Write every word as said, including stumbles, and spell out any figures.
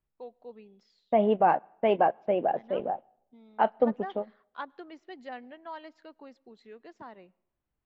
Cocoa beans. सही बात, सही बात, सही बात, है ना। सही बात। हम्म अब तुम मतलब पूछो। अब तुम इसमें जनरल नॉलेज का क्विज पूछ रही हो क्या सारे।